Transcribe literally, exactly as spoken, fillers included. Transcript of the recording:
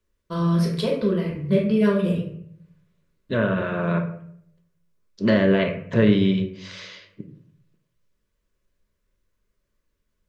Ờ, suggest tôi là nên đi đâu vậy? Ờ, Đà Lạt thì